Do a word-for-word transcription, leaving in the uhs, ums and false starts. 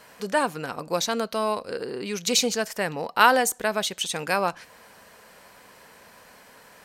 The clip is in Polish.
Do dawna, ogłaszano to już dziesięć lat temu, ale sprawa się przeciągała.